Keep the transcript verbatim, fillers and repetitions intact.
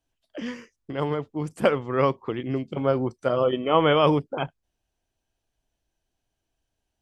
No me gusta el brócoli, nunca me ha gustado y no me va a gustar.